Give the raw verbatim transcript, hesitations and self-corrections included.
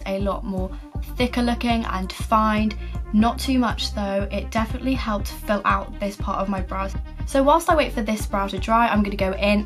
a lot more thicker looking and defined. Not too much though, it definitely helped fill out this part of my brows. So whilst I wait for this brow to dry, I'm going to go in